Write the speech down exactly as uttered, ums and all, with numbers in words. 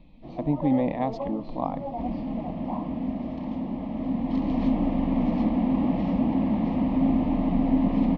I think we may ask and reply.